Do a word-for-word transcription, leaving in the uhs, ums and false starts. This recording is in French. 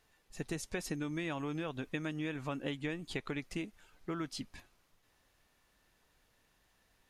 Cette espèce est nommée en l'honneur de Emanuel van Eygen qui a collecté l'holotype.